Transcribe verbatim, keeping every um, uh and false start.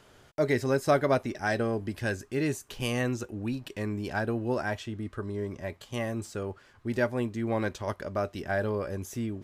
Okay, so let's talk about The Idol, because it is Cannes week and The Idol will actually be premiering at Cannes. So we definitely do want to talk about The Idol and see